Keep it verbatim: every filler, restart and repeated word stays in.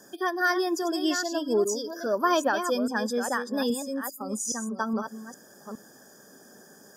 你看他练就了一身的武技，可外表坚强之下，内心曾相当的